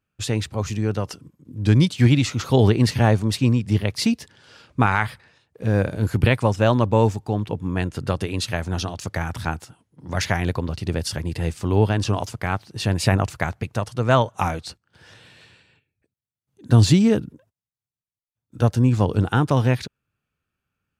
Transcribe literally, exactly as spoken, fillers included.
dat de niet juridisch geschoolde inschrijver misschien niet direct ziet, maar uh, een gebrek wat wel naar boven komt op het moment dat de inschrijver naar zijn advocaat gaat. Waarschijnlijk omdat hij de wedstrijd niet heeft verloren en zo'n advocaat, zijn, zijn advocaat pikt dat er wel uit. Dan zie je dat in ieder geval een aantal rechters